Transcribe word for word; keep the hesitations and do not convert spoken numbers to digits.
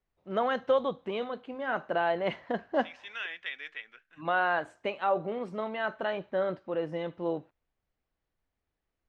Não é todo tema que me atrai, né? Sim, sim, não, eu entendo, eu entendo. Mas tem alguns não me atraem tanto, por exemplo,